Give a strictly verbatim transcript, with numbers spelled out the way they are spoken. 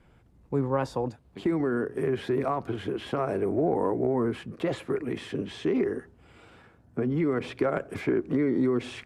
We wrestled. Humor is the opposite side of war. War is desperately sincere. When you are Scott, you, you're